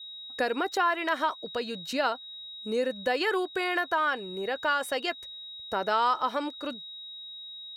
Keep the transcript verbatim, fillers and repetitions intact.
कर्मचारिणः उपयुज्य निर्दयरूपेण तान् निरकासयत् तदा अहं क्रुद्धः।